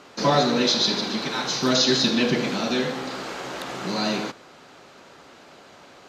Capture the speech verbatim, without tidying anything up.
As far as relationships, if you cannot trust your significant other, like,